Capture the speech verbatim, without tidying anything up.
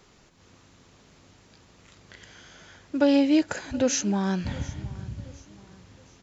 боевик душман